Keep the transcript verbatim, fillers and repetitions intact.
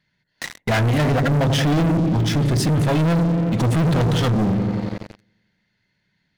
يعني ايه يا جدعان ماتشين وتشوف في السيمي فاينل يكون فيهم تلتاشر جول؟